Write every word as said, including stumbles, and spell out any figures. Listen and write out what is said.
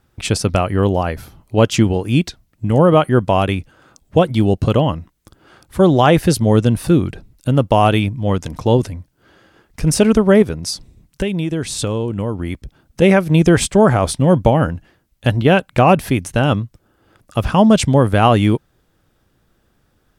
anxious about your life, what you will eat, nor about your body, what you will put on. For life is more than food, and the body more than clothing. Consider the ravens. They neither sow nor reap. They have neither storehouse nor barn, and yet God feeds them. Of how much more value